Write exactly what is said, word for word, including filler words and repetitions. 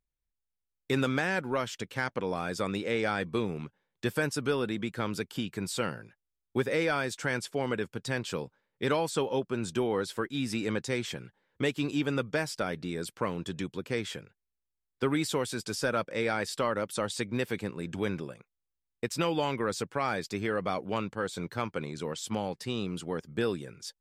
In the mad rush to capitalize on the A I boom, defensibility becomes a key concern. With A I's transformative potential, it also opens doors for easy imitation, making even the best ideas prone to duplication. The resources to set up A I startups are significantly dwindling. It's no longer a surprise to hear about one-person companies or small teams worth billions.